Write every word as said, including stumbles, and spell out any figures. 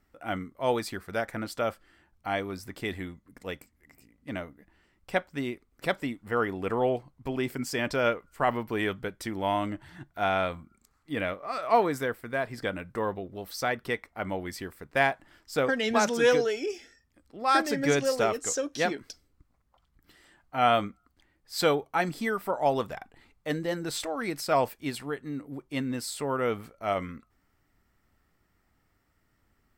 I'm always here for that kind of stuff. I was the kid who, like, you know, kept the kept the very literal belief in Santa probably a bit too long. Uh, you know, always there for that. He's got an adorable wolf sidekick. I'm always here for that. So her name is Lily. Good, lots of good stuff. It's so cute. Yep. Um, so I'm here for all of that. And then the story itself is written in this sort of um,